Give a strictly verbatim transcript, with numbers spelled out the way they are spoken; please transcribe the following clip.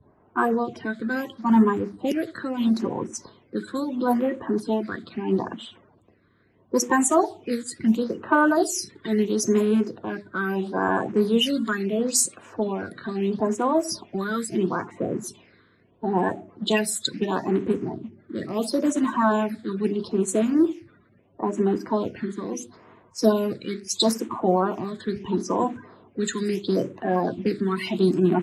I will talk about one of my favorite coloring tools, the Full Blender Pencil by Caran d'Ache. This pencil is completely colorless, and it is made up of uh, the usual binders for coloring pencils, oils, and waxes, uh, just without any pigment. It also doesn't have a wooden casing, as most colored pencils, so it's just a core all through the pencil, which will make it a bit more heavy in your